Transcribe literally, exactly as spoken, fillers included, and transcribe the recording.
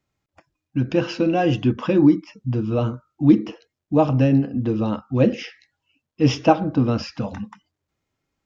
Le personnage de Prewitt devint Witt, Warden devint Welch et Stark devint Storm.